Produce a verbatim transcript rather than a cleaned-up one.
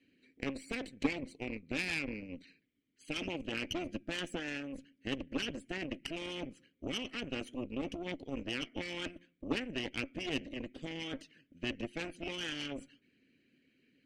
and set dogs on them. Some of the accused persons had blood-stained clothes, while others could not walk on their own when they appeared in court, the defense lawyers